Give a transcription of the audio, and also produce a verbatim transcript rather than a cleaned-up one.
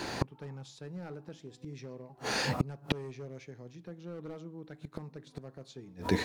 tutaj na scenie, ale też jest jezioro i nad to jezioro się chodzi, także od razu był taki kontekst wakacyjny tych